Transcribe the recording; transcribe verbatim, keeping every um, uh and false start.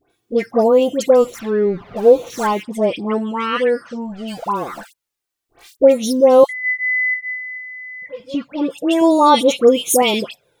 is going to go through both sides of it no matter who you are. There's no... You can illogically send